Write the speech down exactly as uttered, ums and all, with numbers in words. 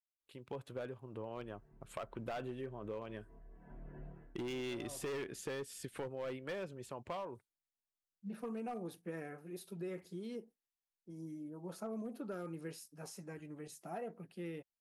aqui em Porto Velho, Rondônia, a faculdade de Rondônia. E você se formou aí mesmo, em São Paulo? Me formei na U S P, é, eu estudei aqui e eu gostava muito da, univers... da cidade universitária, porque